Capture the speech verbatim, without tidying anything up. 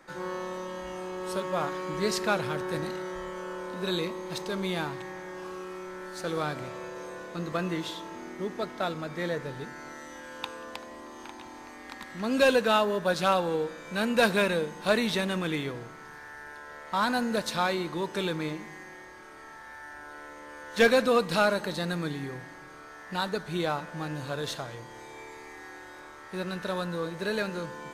ಸ್ವಲ್ಪ ದೇಶಕಾರ್ ಹಾಡ್ತೇನೆ. ಇದರಲ್ಲಿ ಅಷ್ಟಮಿಯ ಸಲುವಾಗಿ ಒಂದು ಬಂದಿಶ್ ರೂಪಕ್ ತಾಲ್ ಮಧ್ಯಲಯದಲ್ಲಿ. ಮಂಗಲ್ ಗಾವೋ ಬಜಾವೋ ನಂದಘರ್ ಹರಿ ಜನಮಲಿಯೋ ಆನಂದ ಛಾಯಿ ಗೋಕುಲ ಮೇ ಜಗದೋದ್ಧಾರಕ ಜನಮಲಿಯೋ ನಾದಭಿಯ ಮನ್ ಹರ್ಷಾಯೋ. ಇದರ ನಂತರ ಒಂದು ಇದರಲ್ಲೇ ಒಂದು